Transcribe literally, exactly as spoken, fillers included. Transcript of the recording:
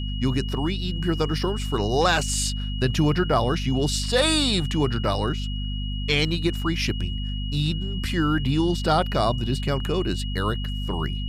You'll get three Eden Pure Thunderstorms for less than two hundred dollars. You will save two hundred dollars, and you get free shipping. Eden Pure Deals dot com. The discount code is Eric three.